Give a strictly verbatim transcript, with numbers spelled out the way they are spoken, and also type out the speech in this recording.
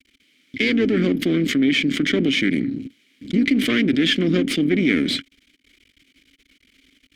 and other helpful information for troubleshooting. You can find additional helpful videos,